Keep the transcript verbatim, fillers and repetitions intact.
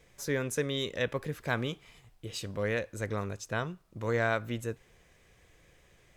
pasującymi pokrywkami. Ja się boję zaglądać tam, bo ja widzę